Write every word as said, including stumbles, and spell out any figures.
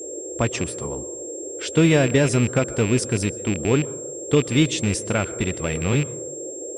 Почувствовал, что я обязан как-то высказать ту боль, тот вечный страх перед войной,